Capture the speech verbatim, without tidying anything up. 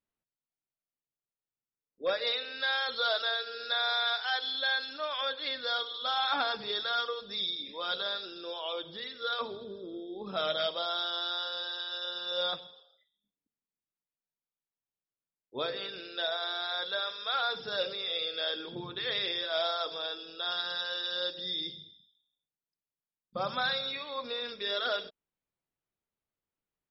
وإنا ظننا أن لن نعجز الله في الأرض ولن نعجزه هربا وإنا لما سمعنا الهدى آمنا به فمن يؤمن بربه